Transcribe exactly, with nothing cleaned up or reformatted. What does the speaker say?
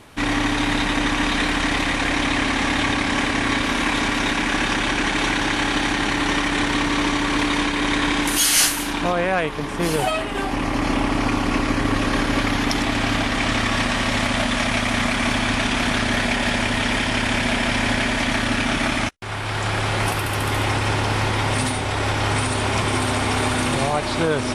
Oh yeah, you can see this. Watch this.